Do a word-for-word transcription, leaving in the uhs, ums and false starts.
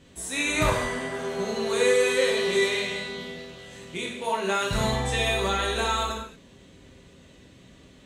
Sí, y por la noche